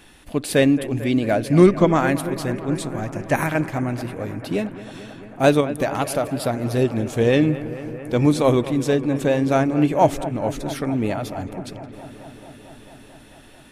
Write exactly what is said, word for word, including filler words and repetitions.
Prozent und weniger als null Komma eins Prozent und so weiter. Daran kann man sich orientieren. Also der Arzt darf nicht sagen, in seltenen Fällen, da muss es auch wirklich in seltenen Fällen sein und nicht oft. Und oft ist schon mehr als ein Prozent.